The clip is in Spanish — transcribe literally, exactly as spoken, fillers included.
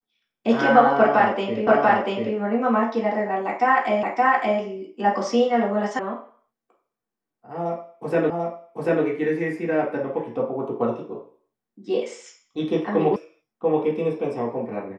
Es que vamos por Ah, parte. ok. Por parte. Primero mi mamá quiere arreglar la, ca eh, la, ca el, la cocina, luego la sala, ¿no? Ah, o sea, lo, o sea, lo que quieres es ir adaptando poquito a poco tu cuartico. Yes. ¿Y qué, A mi como, gusto. como que tienes pensado comprarle?